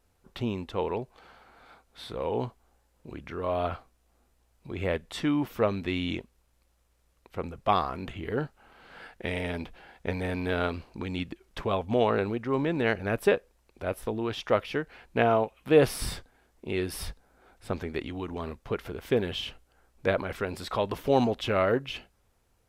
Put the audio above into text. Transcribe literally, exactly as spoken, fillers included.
fourteen total. So we draw, we had two from the from the bond here, and and then um, we need twelve more, and we drew them in there, and that's it. That's the Lewis structure. Now this is something that you would want to put for the finish. That, my friends, is called the formal charge.